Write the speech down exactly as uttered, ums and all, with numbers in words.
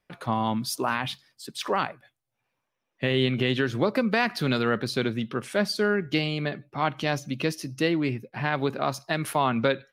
com slash subscribe. Hey Engagers, welcome back to another episode of the Professor Game Podcast, because today we have with us Mfon. But